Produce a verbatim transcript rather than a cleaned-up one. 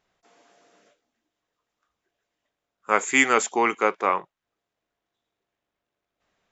афина сколько там